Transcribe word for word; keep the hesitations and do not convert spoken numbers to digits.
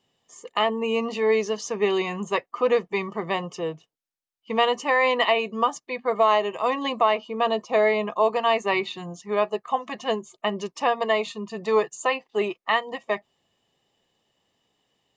and the injuries of civilians that could have been prevented. Humanitarian aid must be provided only by humanitarian organizations who have the competence and determination to do it safely and effectively.